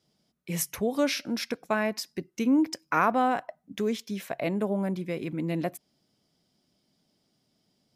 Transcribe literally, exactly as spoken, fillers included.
historisch ein Stück weit bedingt, aber durch die Veränderungen, die wir eben in den letzten